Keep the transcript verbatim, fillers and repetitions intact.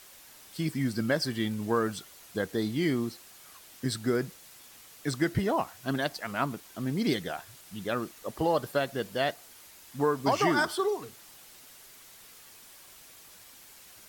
Keith used the messaging words that they use is good. Is good P R. I mean, that's. I mean, I'm a, I'm a media guy. You got to applaud the fact that that word was oh, used. Oh no, absolutely.